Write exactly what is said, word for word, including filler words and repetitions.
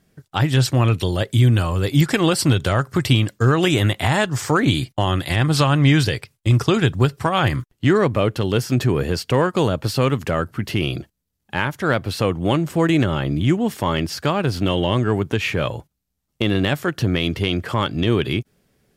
I just wanted to let you know that you can listen to Dark Poutine early and ad-free on Amazon Music, included with Prime. You're about to listen to a historical episode of Dark Poutine. After episode one forty-nine, you will find Scott is no longer with the show. In an effort to maintain continuity,